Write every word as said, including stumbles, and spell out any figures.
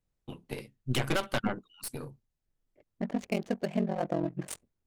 思って、逆だったらあると思うんですけど。確かにちょっと変だなと思います。